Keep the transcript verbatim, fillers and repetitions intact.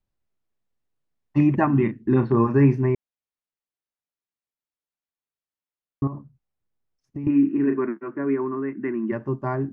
Y también los juegos de Disney, ¿no? Sí, y recuerdo que había uno de, de Ninja Total,